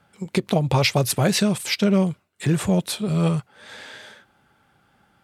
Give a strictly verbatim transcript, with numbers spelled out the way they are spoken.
Gibt auch ein paar Schwarz-Weiß-Hersteller, Ilford, äh,